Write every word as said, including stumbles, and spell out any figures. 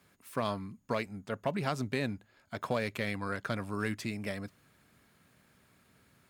from Brighton. There probably hasn't been a quiet game or a kind of a routine game.